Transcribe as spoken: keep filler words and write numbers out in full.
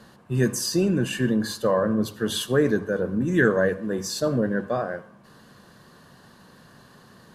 He had seen the shooting star and was persuaded that a meteorite lay somewhere nearby.